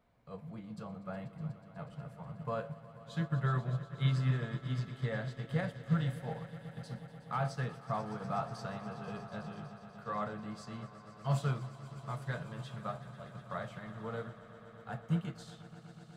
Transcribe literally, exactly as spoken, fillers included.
of weeds on the bank, and that was no fun. But super durable, easy to easy to cast. It casts pretty far. It's a, I'd say it's probably about the same as a as a Curado D C. Also, I forgot to mention about the, like the price range or whatever. I think it's